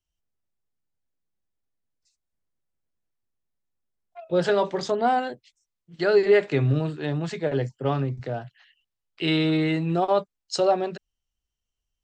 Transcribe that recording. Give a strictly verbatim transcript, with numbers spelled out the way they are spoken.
Pues en lo personal, yo diría que mu- eh, música electrónica. Y no solamente